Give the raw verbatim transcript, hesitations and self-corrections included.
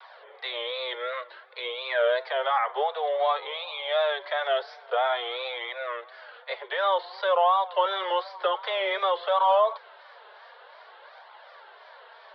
إياك نعبد وإياك نستعين اهدنا الصراط المستقيم صراط